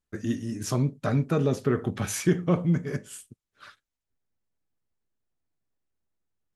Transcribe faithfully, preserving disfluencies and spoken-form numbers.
Y, y son tantas las preocupaciones.